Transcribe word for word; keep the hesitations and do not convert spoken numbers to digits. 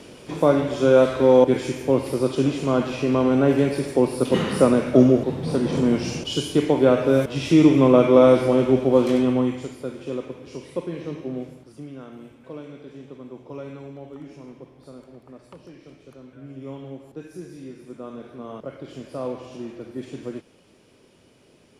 Chwalić, że jako pierwsi w Polsce zaczęliśmy, a dzisiaj mamy najwięcej w Polsce podpisanych umów. Podpisaliśmy już wszystkie powiaty. Dzisiaj równolegle z mojego upoważnienia moi przedstawiciele podpiszą sto pięćdziesiąt umów z gminami. Kolejny tydzień to będą kolejne umowy. Już mamy podpisanych umów na sto sześćdziesiąt siedem milionów. Decyzji jest wydanych na praktycznie całość, czyli te dwieście dwadzieścia